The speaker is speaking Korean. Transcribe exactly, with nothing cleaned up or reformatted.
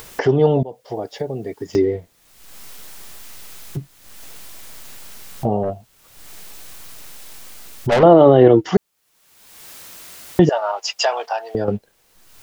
금융 버프가 최고인데, 그지? 어, 너나 나나 이런 풀이잖아. 직장을 다니면